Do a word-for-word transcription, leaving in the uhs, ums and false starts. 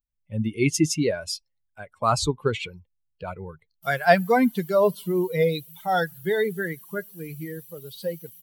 and the A C C S at classical christian dot org. All right, I'm going to go through a part very, very quickly here for the sake of